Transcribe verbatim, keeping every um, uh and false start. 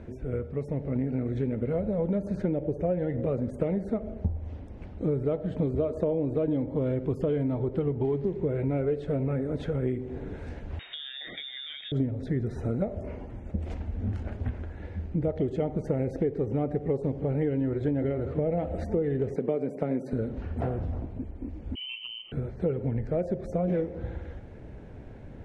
prostornog planiranja i uređenja grada odnosi se na postavljanje ovih baznih stanica, zaključno sa ovom zadnjom koja je postavljena na hotelu Bodu, koja je najveća, najjača i od svih do sada. Dakle, u članku sedamdeset pet, to znate, prostornog planiranja i uređenja grada Hvara, stoji da se bazne stanice telekomunikacije postavljaju